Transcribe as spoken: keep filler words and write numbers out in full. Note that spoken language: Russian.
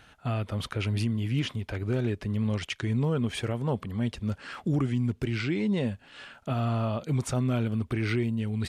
а, там, скажем, зимней вишни и так далее, это немножечко иное, но все равно, понимаете, на уровень напряжения, эмоционального напряжения у